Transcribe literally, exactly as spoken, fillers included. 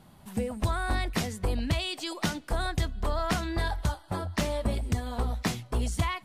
Rewind, cause they made you uncomfortable. No, oh, oh, baby, no. These